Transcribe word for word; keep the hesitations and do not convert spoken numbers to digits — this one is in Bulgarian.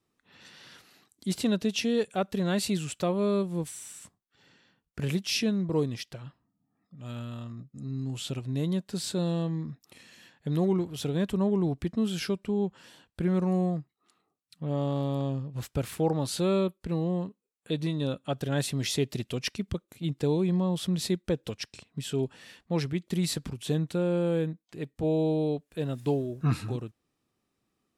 Истината е, че А тринайсет изостава в приличен брой неща, а, но сравненията са е много, сравнението е много любопитно, защото примерно а, в перформанса примерно един А тринайсет има шейсет и три точки, пък Intel има осемдесет и пет точки. Мисъл, може би трийсет процента е, е по е надолу mm-hmm. горе.